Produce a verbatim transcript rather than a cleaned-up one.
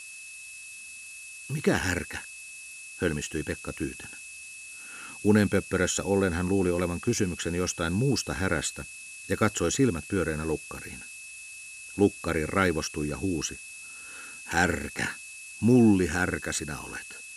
Mikä härkä? Hölmistyi Pekka Tyyten. Unenpöppörössä ollen hän luuli olevan kysymyksen jostain muusta härästä ja katsoi silmät pyöreänä lukkariin. Lukkari raivostui ja huusi. Härkä, mullihärkä sinä olet.